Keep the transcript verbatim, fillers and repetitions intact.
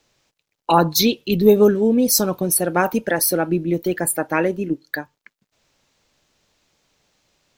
Oggi i due volumi sono conservati presso la Biblioteca Statale di Lucca.